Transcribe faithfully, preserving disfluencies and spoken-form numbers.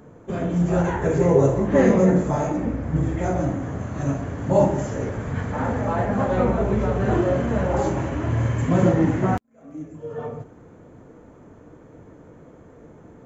Pessoa tudo levando fato, não ficava, era morte seca. Manda muito